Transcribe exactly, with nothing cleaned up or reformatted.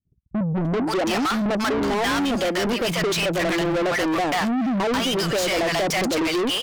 ಉದ್ಯಮ ಮತ್ತು ನಾವೀನ್ಯದ ವಿವಿಧ ಕ್ಷೇತ್ರಗಳನ್ನು ಒಳಗೊಂಡ ಐದು ವಿಷಯಗಳ ಚರ್ಚೆಗಳಿಗೆ